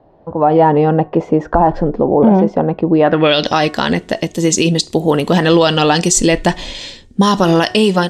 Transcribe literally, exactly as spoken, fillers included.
Onko vaan jäänyt jonnekin siis kahdeksankymmentäluvulla, mm. siis jonnekin We Are The World-aikaan, että, että siis ihmiset puhuu niin kuin hänen luennollaankin silleen, että maapallolla ei vain